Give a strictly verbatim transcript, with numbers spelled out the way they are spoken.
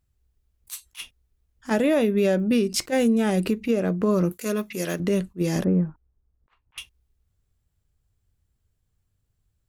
ariyo e wi abich ka inyaye gi piero aboro kelo piero adek wi ariyo.